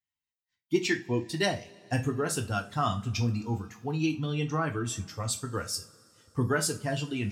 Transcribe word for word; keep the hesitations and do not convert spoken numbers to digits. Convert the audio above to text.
Get your quote today at Progressive dot com to join the over twenty-eight million drivers who trust Progressive. Progressive Casualty